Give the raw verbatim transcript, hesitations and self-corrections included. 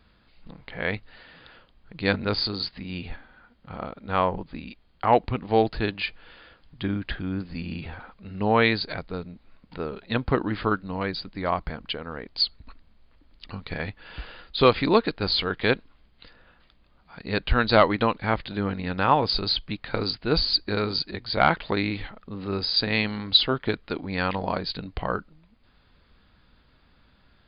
Okay. Again, this is the uh, now the output voltage due to the noise at the the input referred noise that the op-amp generates. Okay. So if you look at this circuit, it turns out we don't have to do any analysis because this is exactly the same circuit that we analyzed in part